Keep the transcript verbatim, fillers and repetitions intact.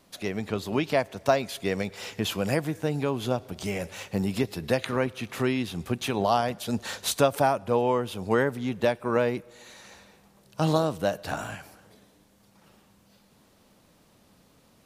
Thanksgiving, because the week after Thanksgiving is when everything goes up again and you get to decorate your trees and put your lights and stuff outdoors and wherever you decorate. I love that time.